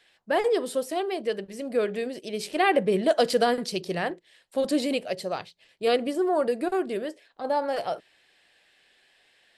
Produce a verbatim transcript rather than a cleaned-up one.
Bence bu sosyal medyada bizim gördüğümüz ilişkiler de belli açıdan çekilen fotojenik açılar. Yani bizim orada gördüğümüz adamla